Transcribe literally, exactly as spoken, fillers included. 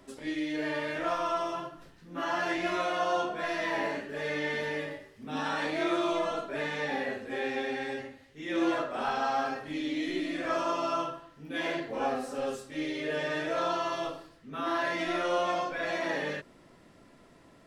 Priera, Maio per te, Maio per te, io partirò, nel cuor sospirerò, Maio per te.